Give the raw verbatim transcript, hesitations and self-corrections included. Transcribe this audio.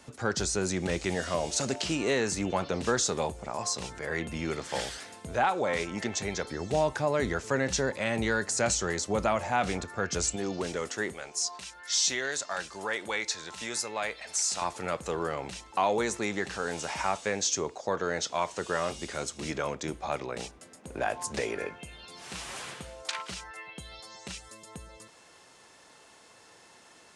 the purchases you make in your home. So the key is you want them versatile, but also very beautiful. That way, you can change up your wall color, your furniture, and your accessories without having to purchase new window treatments. Sheers are a great way to diffuse the light and soften up the room. Always leave your curtains a half inch to a quarter inch off the ground because we don't do puddling. That's dated.